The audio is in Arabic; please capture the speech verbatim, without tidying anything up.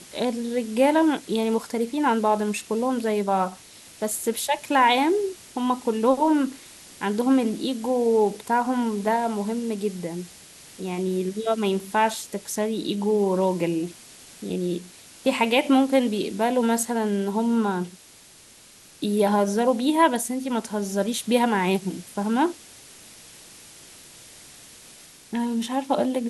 الرجالة م- يعني مختلفين عن بعض، مش كلهم زي بعض، بس بشكل عام هم كلهم عندهم الإيجو بتاعهم ده مهم جدا. يعني اللي هو ما ينفعش تكسري إيجو راجل. يعني في حاجات ممكن بيقبلوا مثلا ان هم يهزروا بيها، بس انتي ما تهزريش بيها معاهم، فاهمة؟ أنا مش عارفة اقولك